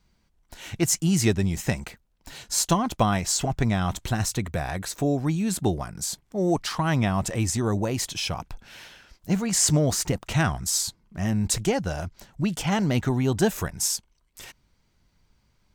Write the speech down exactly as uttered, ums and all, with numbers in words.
It's easier than you think. Start by swapping out plastic bags for reusable ones, or trying out a zero-waste shop. Every small step counts, and together we can make a real difference.